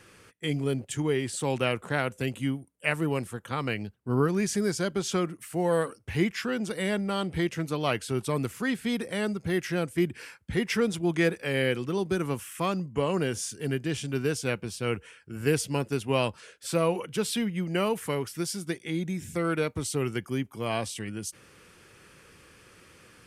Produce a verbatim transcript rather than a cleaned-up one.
England to a sold-out crowd. Thank you, everyone, for coming. We're releasing this episode for patrons and non-patrons alike, so it's on the free feed and the Patreon feed. Patrons will get a little bit of a fun bonus in addition to this episode this month as well. So just so you know, folks, this is the eighty-third episode of the Gleep Glossary. This